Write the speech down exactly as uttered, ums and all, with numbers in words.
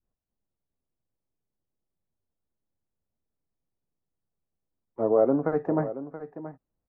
Agora não vai ter mais. Agora não vai ter mais.